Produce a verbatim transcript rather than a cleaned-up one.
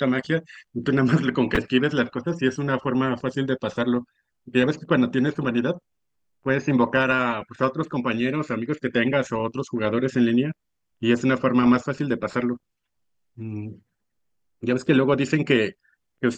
magia, y tú nada más le- con que esquives las cosas y es una forma fácil de pasarlo. Porque ya ves que cuando tienes humanidad, puedes invocar a, pues, a otros compañeros, amigos que tengas o otros jugadores en línea, y es una forma más fácil de pasarlo. Mm, Ya ves que luego dicen que, que